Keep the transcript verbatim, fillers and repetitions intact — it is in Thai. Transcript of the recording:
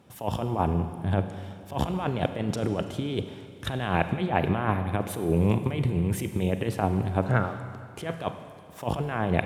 Falcon วันนะครับ Falcon วันเนี่ยเป็นจรวดที่ขนาดไม่ใหญ่มากนะครับสูงไม่ถึงสิบเมตรด้วยซ้ำนะครับเทียบกับ Falcon ไนน์เนี่ย